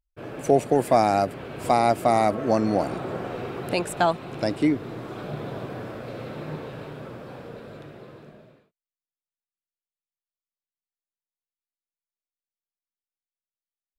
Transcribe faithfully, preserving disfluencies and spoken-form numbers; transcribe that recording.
four four five, five five one one. Thanks, Bill. Thank you.